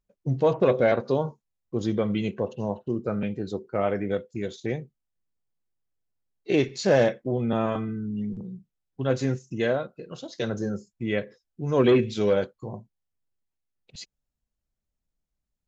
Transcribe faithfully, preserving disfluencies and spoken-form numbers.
Un posto all'aperto, così i bambini possono assolutamente giocare e divertirsi. E c'è una, um, un'agenzia, che non so se è un'agenzia, un noleggio, ecco, che si